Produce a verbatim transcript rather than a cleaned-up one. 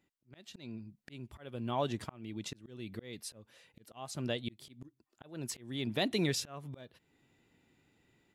mentioning being part of a knowledge economy, which is really great. So it's awesome that you keep, I wouldn't say reinventing yourself, but